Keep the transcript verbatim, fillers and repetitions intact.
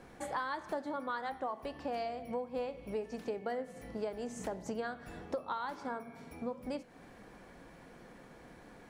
आज का जो हमारा टॉपिक है वो है वेजिटेबल्स यानी सब्जियां। तो आज हम मुख्तलिफ